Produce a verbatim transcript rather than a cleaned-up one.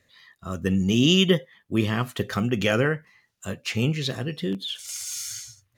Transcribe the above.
uh, the need we have to come together uh, changes attitudes?